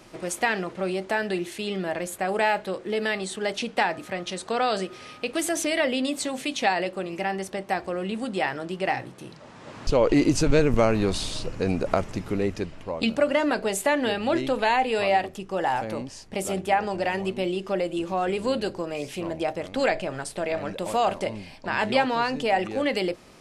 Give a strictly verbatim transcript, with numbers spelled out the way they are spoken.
Quest'anno, proiettando il film restaurato Le mani sulla città di Francesco Rosi, e questa sera l'inizio ufficiale con il grande spettacolo hollywoodiano di Gravity. Il programma quest'anno è molto vario e articolato. Presentiamo grandi pellicole di Hollywood come il film di apertura, che è una storia molto forte, ma abbiamo anche alcune delle